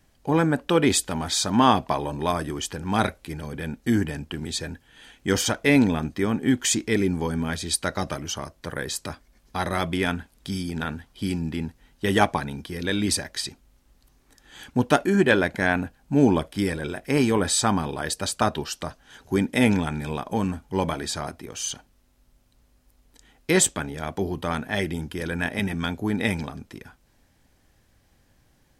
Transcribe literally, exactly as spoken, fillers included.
Olemme todistamassa maapallon laajuisten markkinoiden yhdentymisen, jossa Englanti on yksi elinvoimaisista katalysaattoreista arabian, Kiinan, hindin ja japanin kielen lisäksi. Mutta yhdelläkään muulla kielellä ei ole samanlaista statusta kuin englannilla on globalisaatiossa. Espanjaa puhutaan äidinkielenä enemmän kuin englantia.